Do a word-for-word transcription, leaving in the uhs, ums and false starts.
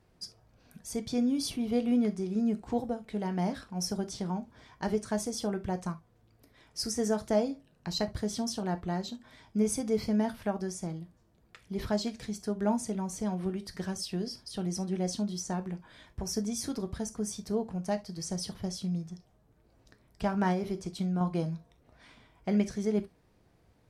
Ses pieds nus suivaient l'une des lignes courbes que la mère, en se retirant, avait tracées sur le platin. Sous ses orteils, à chaque pression sur la plage, naissaient d'éphémères fleurs de sel. Les fragiles cristaux blancs s'élançaient en volutes gracieuses sur les ondulations du sable pour se dissoudre presque aussitôt au contact de sa surface humide. Car Maëve était une Morgaine. Elle maîtrisait les